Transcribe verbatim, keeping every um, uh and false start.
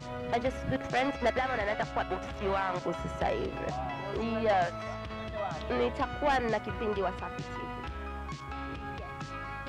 I just good friends na Diamond anatakuwa bosi wangu sasa hivi. Yes. Nitakuwa na kipindi Wasafi T V.